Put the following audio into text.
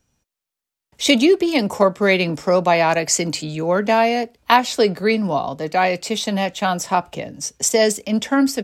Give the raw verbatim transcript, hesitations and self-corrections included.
Should you be incorporating probiotics into your diet? Ashley Greenwald, a dietitian at Johns Hopkins, says in terms of